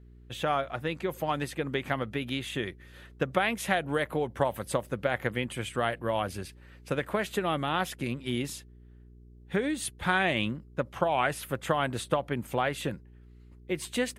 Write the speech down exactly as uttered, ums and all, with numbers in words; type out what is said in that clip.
show, I think you'll find this is going to become a big issue. The banks had record profits off the back of interest rate rises. So the question I'm asking is, who's paying the price for trying to stop inflation? It's just